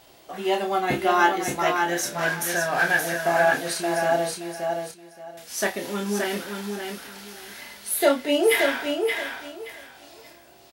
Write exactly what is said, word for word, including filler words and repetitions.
The other one I got is like this one, so I went with that. I just use that as use that as use that as second one when I'm when I'm soaping soaping.